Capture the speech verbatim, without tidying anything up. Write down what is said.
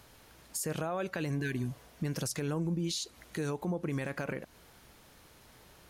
Cerraba el calendario, mientras que Long Beach quedó como primera carrera.